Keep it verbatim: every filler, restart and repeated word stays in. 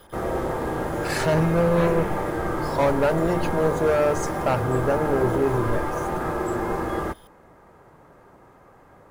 خنده خواندن یک موضوع است، فهمیدن موضوع دیگه است.